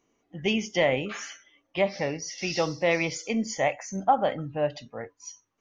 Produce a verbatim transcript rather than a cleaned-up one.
These days, geckos feed on various insects and other invertebrates.